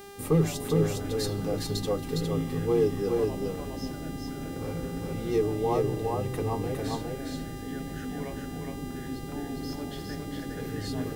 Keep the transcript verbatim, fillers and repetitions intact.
First, first, liksom dags att starta with with uh, year one in economics.